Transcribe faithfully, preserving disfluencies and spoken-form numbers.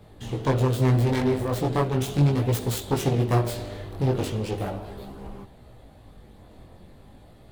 Tots els nens i nenes de la ciutat doncs, tinguin aquestes possibilitats d'educació musical.